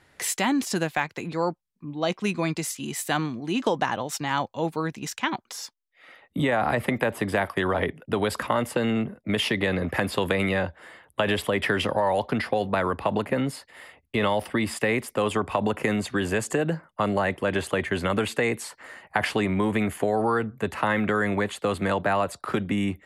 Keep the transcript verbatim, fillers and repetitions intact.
extends to the fact that you're likely going to see some legal battles now over these counts. Yeah, I think that's exactly right. The Wisconsin, Michigan, and Pennsylvania legislatures are all controlled by Republicans. In all three states, those Republicans resisted, unlike legislatures in other states, actually moving forward the time during which those mail ballots could be